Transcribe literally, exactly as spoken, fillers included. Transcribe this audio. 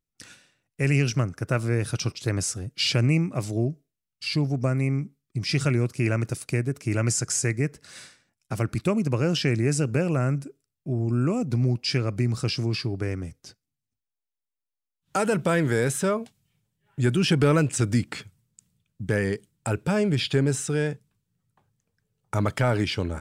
אלי הירשמן, כתב חדשות שתים עשרה, שנים עברו, שוב ובנים המשיכה להיות קהילה מתפקדת, קהילה משגשגת, אבל פתאום התברר שאליעזר ברלנד הוא לא הדמות שרבים חשבו שהוא באמת. עד אלפיים ועשר ידעו שברלנד צדיק. ב-אלפיים ושתים עשרה המכה הראשונה.